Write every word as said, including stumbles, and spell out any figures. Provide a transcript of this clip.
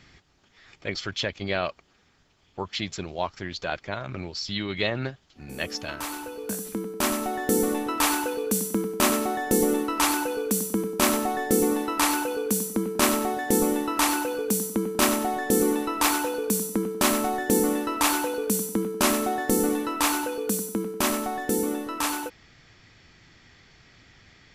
Thanks for checking out worksheets and walkthroughs dot com, and we'll see you again next time.